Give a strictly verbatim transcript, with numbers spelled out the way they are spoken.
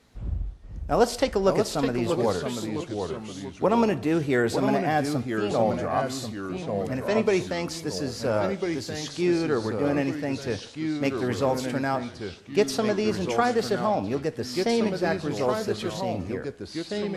Now let's take a look at some of these waters. What I'm going to do here is I'm going to add some phenol drops. And if anybody thinks this is uh, this is skewed or we're doing anything to make the results turn out, get some of these and try this at home. You'll get the same exact results that you're seeing here.